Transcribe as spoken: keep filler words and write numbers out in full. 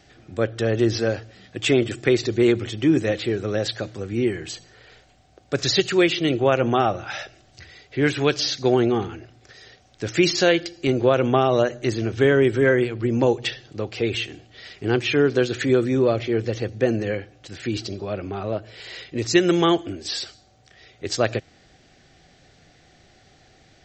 But uh, it is a, a change of pace to be able to do that here the last couple of years. But the situation in Guatemala, here's what's going on. The feast site in Guatemala is in a very, very remote location. And I'm sure there's a few of you out here that have been there to the feast in Guatemala. And it's in the mountains. It's like a